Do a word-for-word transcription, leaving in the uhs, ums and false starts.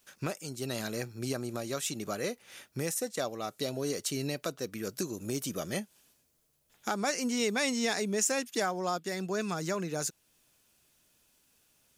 မအင်ဂျင်နိုင်ကလည်းမီယာမီမှာရောက်ရှိနေပါတယ်မဲဆက်ကြဝလာပြိုင်ပွဲရဲ့အခြေအနေနဲ့ပတ်သက်ပြီးတော့သူ့ကိုမေးကြည့်ပါမယ်ဟာမအင်ဂျင်မအင်ဂျင်အဲ့မဲဆက်ကြဝလာပြိုင်ပွဲမှာရောက်နေတာ